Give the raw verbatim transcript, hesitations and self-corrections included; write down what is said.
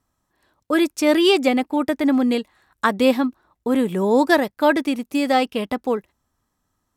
ഒരു ചെറിയ ജനക്കൂട്ടത്തിന് മുന്നിൽ അദ്ദേഹം ഒരു ലോക റെക്കോർഡ് തിരുത്തിയതായി കേട്ടപ്പോൾ